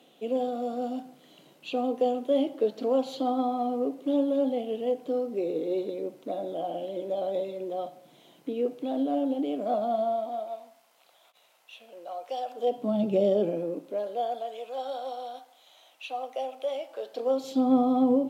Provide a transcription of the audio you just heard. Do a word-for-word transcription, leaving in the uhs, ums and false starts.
J'en gardais que trois cents, ouplala, les retogués, ouplala, la, la, youplala, la, la. Je n'en gardais point guère, ouplala, la, la. J'en gardais que trois cents,